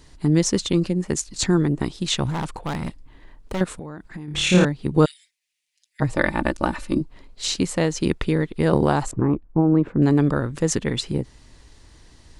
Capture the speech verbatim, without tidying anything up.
and Missus Jenkins has determined that he shall have quiet. Therefore, I am sure he will," Arthur added, laughing. "She says he appeared ill last night, only from the number of visitors he had